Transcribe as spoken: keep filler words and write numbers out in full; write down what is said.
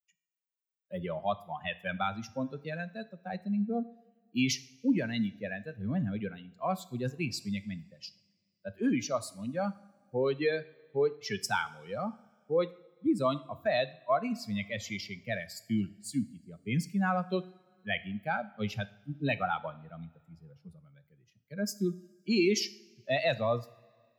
egy olyan hatvan-hetven bázispontot jelentett a tighteningből, és ugyanennyit jelentett, hogy majdnem ugyanannyit az, hogy az részvények mennyit estek. Tehát ő is azt mondja, hogy, hogy sőt számolja, hogy bizony a Fed a részvények esésén keresztül szűkíti a pénzkínálatot, leginkább, vagyis hát legalább annyira, mint a tíz éves hozamemelkedésen keresztül, és ez az